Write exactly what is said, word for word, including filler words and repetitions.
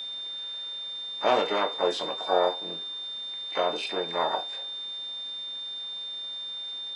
I had a dry place on a cloth and tried to string off.